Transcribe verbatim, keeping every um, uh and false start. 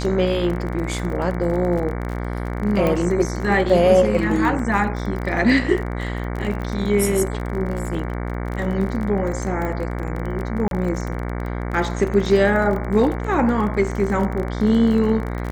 investimento, bioestimulador. Nossa, é, isso daí você ia arrasar aqui, cara. Aqui é, tipo, sim. É muito bom essa área, cara. Muito bom mesmo. Acho que você podia voltar, não, a pesquisar um pouquinho,